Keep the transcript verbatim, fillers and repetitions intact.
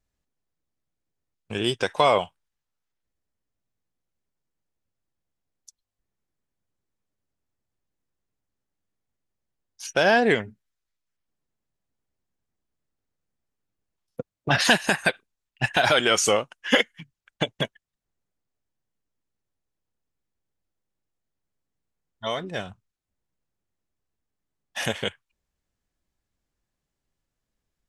Eita, qual? Sério? Olha só. Olha.